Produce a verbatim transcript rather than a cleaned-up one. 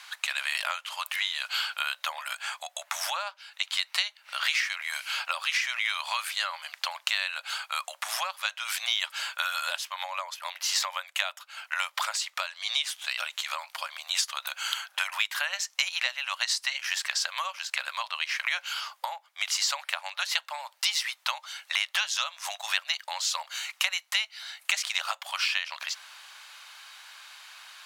qu'elle avait introduit euh, dans le, au, au pouvoir, et qui était Richelieu. Alors Richelieu revient en même temps qu'elle euh, au pouvoir, va devenir euh, à ce moment-là, en mille six cent vingt-quatre, le principal ministre, c'est-à-dire l'équivalent de Premier ministre de, de Louis treize, et il allait le rester jusqu'à sa mort, jusqu'à la mort de Richelieu en mille six cent quarante-deux. C'est-à-dire pendant dix-huit ans, les deux hommes vont gouverner ensemble. Quel était, qu'est-ce qui les rapprochait, Jean-Christophe ?